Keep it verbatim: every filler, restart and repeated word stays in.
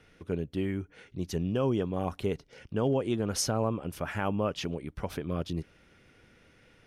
you're going to do. You need to know your market, know what you're going to sell them and for how much and what your profit margin is.